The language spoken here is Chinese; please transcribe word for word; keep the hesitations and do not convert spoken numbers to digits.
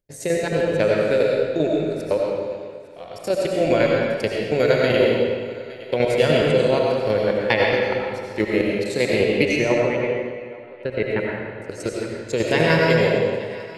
线上讲的是部门的时候，呃，设计部门、剪辑部门那边有东西要你做的话，可能还有点，所以你必须要会这些讲知识。所以在那边我